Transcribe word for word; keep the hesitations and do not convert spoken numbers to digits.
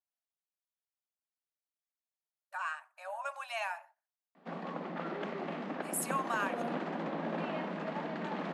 Tá, é homem ou mulher? Esse é o Mário.